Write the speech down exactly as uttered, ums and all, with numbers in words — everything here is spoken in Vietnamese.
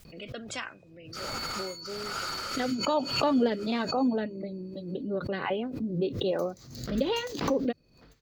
cái tâm trạng của mình buồn vui. Không, có có một lần nha, có một lần mình mình bị ngược lại á, mình bị kiểu mình ghét cuộc đời